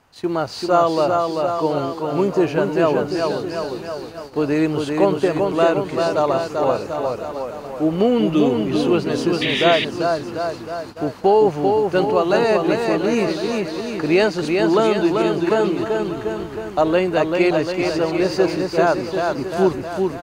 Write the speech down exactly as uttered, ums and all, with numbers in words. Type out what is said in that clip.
Se uma sala com muitas janelas, poderíamos contemplar o que está lá fora. O mundo e suas necessidades, o povo tanto alegre e feliz, crianças pulando e brincando, além daqueles que são necessitados e por